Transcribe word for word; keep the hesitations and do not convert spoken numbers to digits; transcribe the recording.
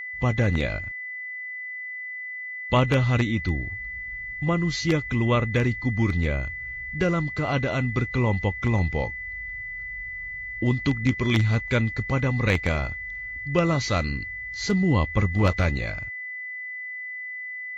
padanya. Pada hari itu, manusia keluar dari kuburnya dalam keadaan berkelompok-kelompok, untuk diperlihatkan kepada mereka balasan semua perbuatannya.